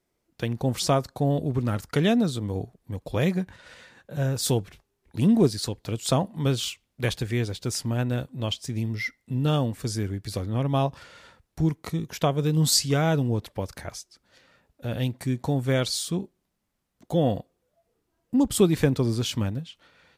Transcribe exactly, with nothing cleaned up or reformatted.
tenho conversado com o Bernardo Calhanas, o meu, o meu colega, uh, sobre línguas e sobre tradução, mas desta vez, esta semana, nós decidimos não fazer o episódio normal porque gostava de anunciar um outro podcast uh, em que converso com uma pessoa diferente todas as semanas